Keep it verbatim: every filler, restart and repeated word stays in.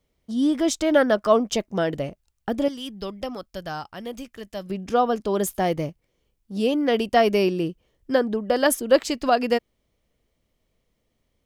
ಈಗಷ್ಟೇ ನನ್ account check ಮಾಡ್ದೆ, ಅದ್ರಲ್ಲಿ ದೊಡ್ಡ ಮೊತ್ತದ ಅನಧಿಕೃತ ವಿದ್ಡ್ರಾವಲ್ ತೋರಿಸ್ತಾ ಇದೆ. ಏನ್ ನಡೀತಾ ಇದೆ ಇಲ್ಲಿ? ನನ್ ದುಡ್ಡೆಲ್ಲ ಸುರಕ್ಷಿತ್ವಾಗಿದೆ ತಾನೇ?